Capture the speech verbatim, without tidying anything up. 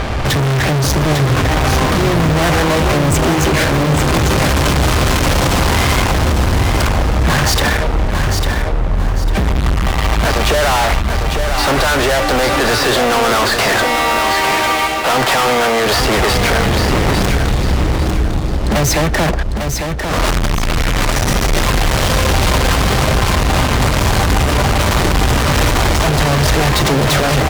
Sometimes you have to make the decision no one else can. But I'm counting on you to see this through. Nice haircut. Nice haircut. Sometimes we have to do what's right.